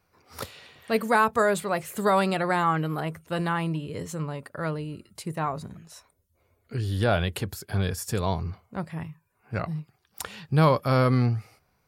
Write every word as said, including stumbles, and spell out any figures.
Like rappers were like throwing it around in like the nineties and like early two thousands. Yeah, and it keeps and it's still on. Okay. Yeah. Okay. No, um,